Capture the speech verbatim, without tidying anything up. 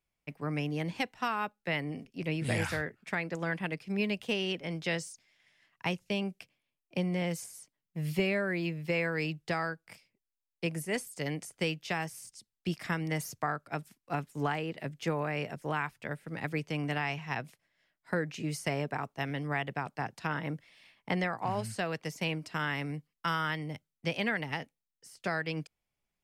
like Romanian hip hop, and, you know, you guys yeah. are trying to learn how to communicate. And just, I think in this very, very dark existence, they just become this spark of, of light, of joy, of laughter from everything that I have heard you say about them and read about that time. And they're mm-hmm. also at the same time on the internet starting